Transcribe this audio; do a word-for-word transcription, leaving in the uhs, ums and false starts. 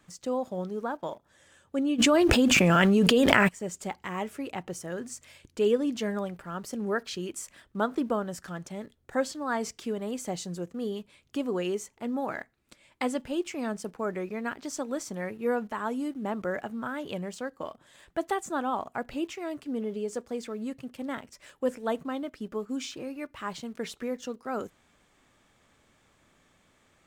to a whole new level. When you join Patreon, you gain access to ad-free episodes, daily journaling prompts and worksheets, monthly bonus content, personalized Q and A sessions with me, giveaways, and more. As a Patreon supporter, you're not just a listener, you're a valued member of my inner circle. But that's not all. Our Patreon community is a place where you can connect with like-minded people who share your passion for spiritual growth.